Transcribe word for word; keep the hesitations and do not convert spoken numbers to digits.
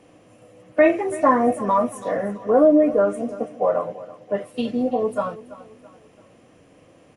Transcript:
Frankenstein's monster willingly goes into the portal, but Phoebe holds on.